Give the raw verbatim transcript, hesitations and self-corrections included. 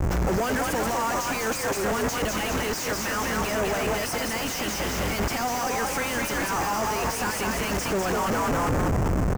a wonderful lodge here, so we want you to make this your mountain getaway destination and tell all your friends about all the exciting things going on.